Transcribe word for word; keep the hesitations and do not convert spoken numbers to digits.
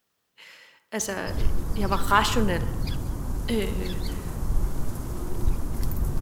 Altså, jeg var rationel. Øh